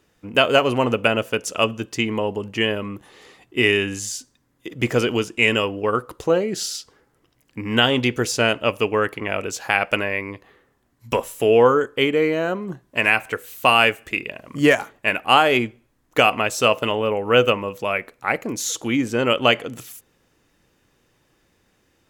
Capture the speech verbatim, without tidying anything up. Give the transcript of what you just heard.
That that was one of the benefits of the T-Mobile gym, is because it was in a workplace, ninety percent of the working out is happening before eight a.m. and after five p.m. Yeah. And I got myself in a little rhythm of like, I can squeeze in, a, like,